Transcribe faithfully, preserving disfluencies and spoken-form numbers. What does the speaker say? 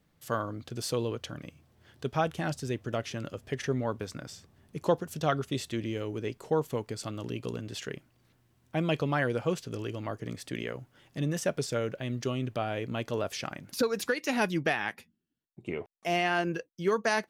firm to the solo attorney. The podcast is a production of Picture More Business, a corporate photography studio with a core focus on the legal industry. I'm Michael Meyer, the host of the Legal Marketing Studio, and in this episode, I am joined by Michael F. Schein. So it's great to have you back. Thank you. And you're back